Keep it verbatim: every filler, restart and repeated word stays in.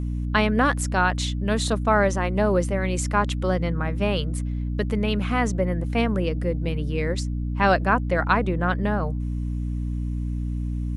I am not Scotch, nor so far as I know is there any Scotch blood in my veins, but the name has been in the family a good many years. How it got there I do not know.